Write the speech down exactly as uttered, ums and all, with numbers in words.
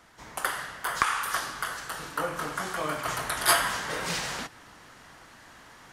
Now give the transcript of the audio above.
Wollte zum Fußball.